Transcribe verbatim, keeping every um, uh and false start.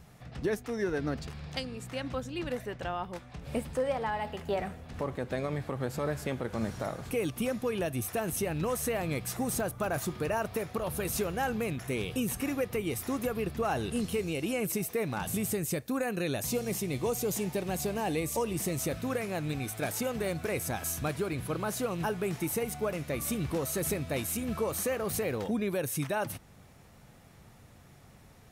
Yo estudio de noche. En mis tiempos libres de trabajo. Estudio a la hora que quiero. Porque tengo a mis profesores siempre conectados. Que el tiempo y la distancia no sean excusas para superarte profesionalmente. Inscríbete y estudia virtual. Ingeniería en Sistemas, licenciatura en Relaciones y Negocios Internacionales o licenciatura en Administración de Empresas. Mayor información al veintiséis cuarenta y cinco, sesenta y cinco cero cero. Universidad